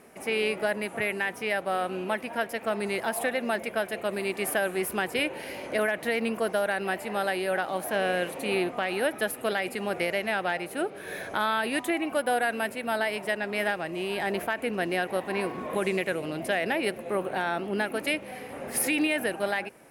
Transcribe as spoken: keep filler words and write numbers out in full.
चाहिँ गर्ने प्रेरणा चाहिँ अब multiculture community Australian multiculture community सर्भिसमा चाहिँ एउटा ट्रेनिङको दौरानमा चाहिँ मलाई एउटा अवसर चाहिँ पाइयो, जसको लागि चाहिँ म धेरै नै आभारी छु। यो ट्रेनिङको दौरानमा चाहिँ मलाई एकजना मेधा भन्ने अनि फातिन भन्ने अर्को पनि कोअर्डिनेटर हुनुहुन्छ होइन, यो प्रोग्राम उनीहरूको चाहिँ सिनियर्सहरूको लागि